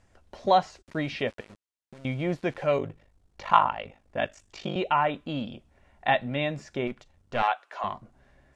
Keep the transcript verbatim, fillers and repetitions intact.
plus free shipping when you use the code TIE, that's T I E, at manscaped dot com.